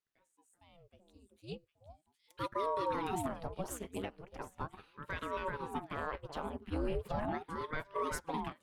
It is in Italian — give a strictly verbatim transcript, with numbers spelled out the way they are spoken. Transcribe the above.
L'assistente Kiki, e quindi non è stato possibile purtroppo fare una visita, diciamo, più informativa e esplicativa.